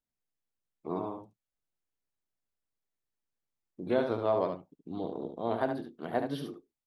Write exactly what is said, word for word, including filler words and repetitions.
اه جاتا طبعا. م- آه، محدش محدش